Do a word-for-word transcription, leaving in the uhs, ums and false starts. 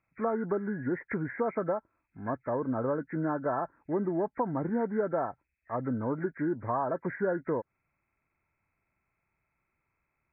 Employee ಬಲ್ಲಿ ಎಷ್ಟು ವಿಶ್ವಾಸದ ಮತ್ತು ಅವ್ರ ನಡವಳಿಕೆನ್ಯಾಗ ಒಂದು ಒಪ್ಪ ಮರ್ಯಾದೆ ಅದ. ಅದು ನೋಡ್ಲಿಕ್ಕೆ ಬಹಳ ಖುಷಿ ಆಯ್ತು.